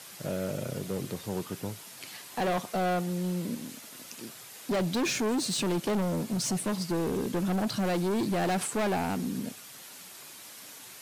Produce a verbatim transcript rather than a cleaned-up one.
euh, dans, dans son recrutement? Alors, euh, il y a deux choses sur lesquelles on, on s'efforce de, de vraiment travailler. Il y a à la fois la,